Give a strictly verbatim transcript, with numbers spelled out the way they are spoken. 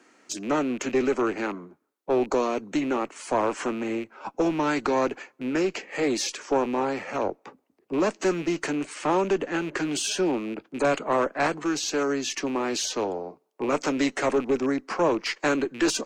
none to deliver him. O God, be not far from me. O my God, make haste for my help. Let them be confounded and consumed that are adversaries to my soul. Let them be covered with reproach and dishonor.